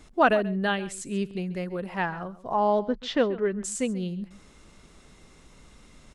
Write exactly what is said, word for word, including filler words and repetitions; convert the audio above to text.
What a nice evening they would have, all the children singing.